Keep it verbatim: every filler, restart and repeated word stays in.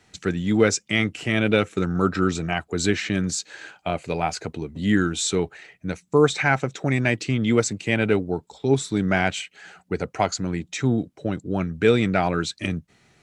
for the U S and Canada for the mergers and acquisitions uh, for the last couple of years. So in the first half of twenty nineteen, U S and Canada were closely matched with approximately two point one billion dollars in